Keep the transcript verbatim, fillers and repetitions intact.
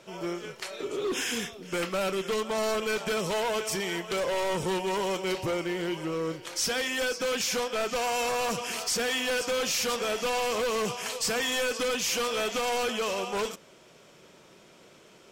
به مردمان دهاتی به آهوان پریشان سید الشهدا سید الشهدا سید الشهدا یا